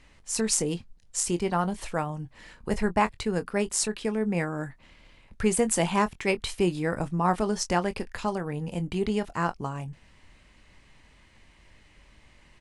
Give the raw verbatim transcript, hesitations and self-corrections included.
Circe, seated on a throne, with her back to a great circular mirror, presents a half-draped figure of marvelous delicate coloring and beauty of outline.